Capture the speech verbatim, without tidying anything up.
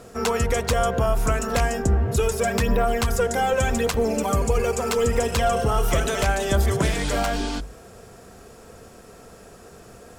Congo ika chapa frontline. So sending down Masakala and the Puma. Bola Congo ika chapa frontline.